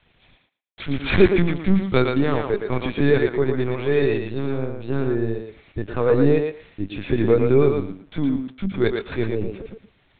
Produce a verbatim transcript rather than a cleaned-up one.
tout, tout, tout se passe bien en fait. Quand tu sais avec quoi les mélanger et bien, bien les, les travailler et que tu fais les bonnes doses, tout, tout peut être très bon en fait.